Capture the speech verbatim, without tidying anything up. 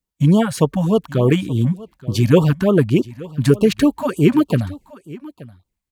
ᱤᱧᱟᱹᱜ ᱥᱚᱯᱚᱦᱚᱫ ᱠᱟᱹᱣᱰᱤ ᱤᱧ ᱡᱤᱨᱟᱹᱣ ᱦᱟᱛᱟᱣ ᱞᱟᱹᱜᱤᱫ ᱡᱚᱛᱷᱮᱥᱴᱚ ᱠᱚ ᱮᱢ ᱟᱠᱟᱱᱟ ᱾